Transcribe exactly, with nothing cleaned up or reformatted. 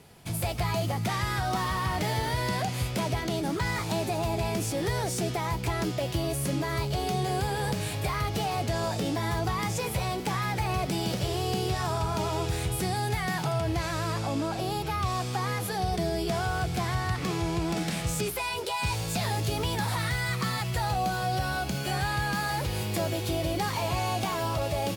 世界が変わる鏡の前で練習した完璧スマイルだけど今は自然かレディーよ素直な思いがパズル予感視線ゲッチュ君のハートをロックとびきりの笑顔で